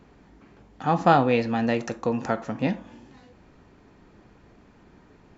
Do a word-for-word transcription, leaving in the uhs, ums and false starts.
How Far away IS Mandai Tekong Park from here